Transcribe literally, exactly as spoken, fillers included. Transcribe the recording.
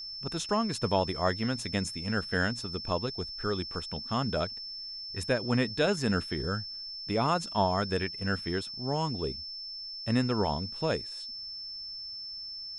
But the strongest of all the arguments against the interference of the public with purely personal conduct is that when it does interfere, the odds are that it interferes wrongly and in the wrong place.